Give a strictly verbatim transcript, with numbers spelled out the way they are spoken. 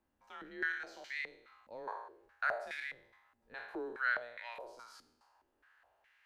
Through here, this will be our activity and programming offices.